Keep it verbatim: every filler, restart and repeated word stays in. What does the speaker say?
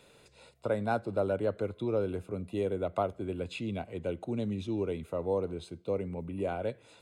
trainato dalla riapertura delle frontiere da parte della Cina ed alcune misure in favore del settore immobiliare,